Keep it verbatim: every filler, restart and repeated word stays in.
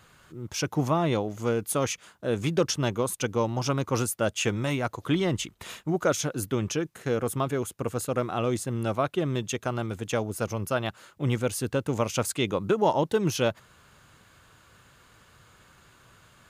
przekuwają w coś widocznego, z czego możemy korzystać my jako klienci. Łukasz Zduńczyk rozmawiał z profesorem Alojzym Nowakiem, dziekanem Wydziału Zarządzania Uniwersytetu Warszawskiego. Było o tym, że